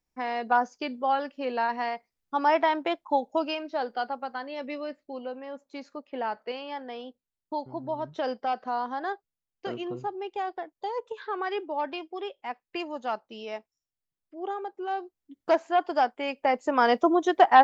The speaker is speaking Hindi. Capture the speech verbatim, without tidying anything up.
है, बास्केटबॉल खेला है। हमारे टाइम पे खो खो गेम चलता था, पता नहीं अभी वो स्कूलों में उस चीज को खिलाते हैं या नहीं। खो खो बहुत हम्म। चलता था, है ना। तो इन बिल्कुल। सब में क्या करता है कि हमारी बॉडी पूरी एक्टिव हो जाती है, पूरा मतलब कसरत हो जाती है एक टाइप से माने तो। मुझे तो